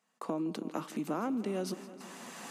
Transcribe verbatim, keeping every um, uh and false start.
kommt und ach, wie war denn der so?